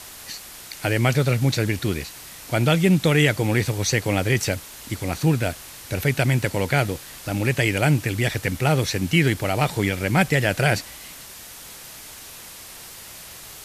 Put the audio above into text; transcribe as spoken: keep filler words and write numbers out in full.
además de otras muchas virtudes. Cuando alguien torea como lo hizo José con la derecha y con la zurda, perfectamente colocado, la muleta ahí delante, el viaje templado, sentido y por abajo y el remate allá atrás,